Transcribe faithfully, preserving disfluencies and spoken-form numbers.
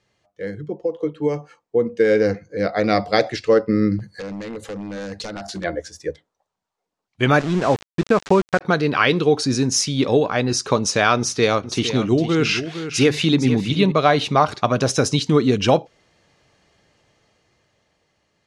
der Hypoport-Kultur und äh, einer breit gestreuten äh, Menge von äh, Kleinaktionären existiert. Wenn man Ihnen auf Twitter folgt, hat man den Eindruck, Sie sind C E O eines Konzerns, der technologisch, technologisch sehr viel im sehr Immobilienbereich viel macht, aber dass das nicht nur Ihr Job